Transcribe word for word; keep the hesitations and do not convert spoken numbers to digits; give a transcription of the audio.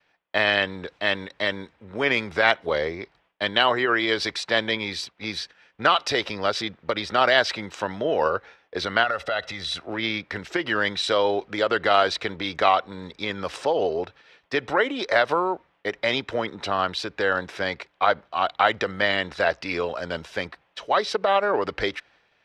and and and winning that way. And now here he is extending. He's he's not taking less, he, but he's not asking for more. As a matter of fact, he's reconfiguring so the other guys can be gotten in the fold. Did Brady ever, at any point in time, sit there and think, I I, I demand that deal, and then think twice about it, or the Patriots?